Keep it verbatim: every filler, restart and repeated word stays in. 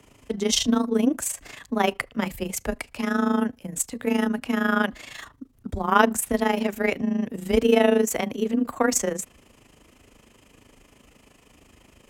additional links like my Facebook account, Instagram account, blogs that I have written, videos, and even courses.